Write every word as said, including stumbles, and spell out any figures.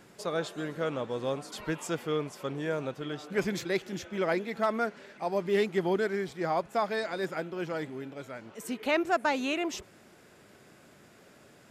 recht spielen können, aber sonst Spitze für uns von hier natürlich. Wir sind schlecht ins Spiel reingekommen, aber wir haben gewonnen, das ist die Hauptsache. Alles andere ist eigentlich uninteressant. Sie kämpfen bei jedem Spiel.